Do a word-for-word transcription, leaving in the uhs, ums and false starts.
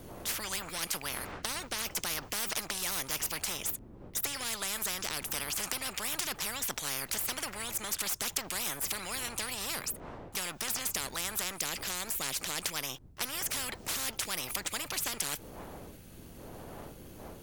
truly want to wear, all backed by above and beyond expertise. C Y Lands End Outfitters has been a branded apparel supplier to some of the world's most respected brands for more than thirty years. Go to business.landsend.com slash pod 20 and use code pod twenty for twenty percent off